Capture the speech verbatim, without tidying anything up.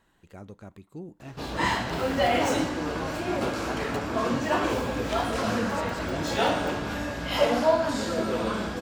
I caldo capicú, eh?